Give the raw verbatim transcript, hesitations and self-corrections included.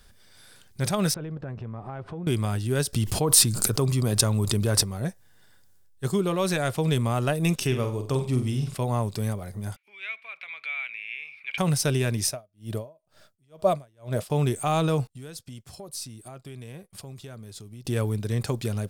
twenty twenty-four မတိုင်ခင်မှာ iPhone တွေမှာ U S B port စီအသုံးပြုမဲ့အကြောင်းကိုတင်ပြချင်ပါတယ်ယခုလောလောဆယ် iPhone တွေမှာ Lightning cable ကိုအသုံးပြုပြီးဖုန်းအားကိုသွင်းရပါတယ်ခင်ဗျာဥရောပသမဂ္ဂကနေ twenty twenty-four ကနေစပြီးတော့ဥရောပမှာရောင်းတဲ့ဖုန်းတွေအားလုံး U S B port စီအားသွင်းတဲ့ဖုန်းဖြစ်ရမယ်ဆိုပြီးတရားဝင်သတင်းထုတ်ပြန်လိုက်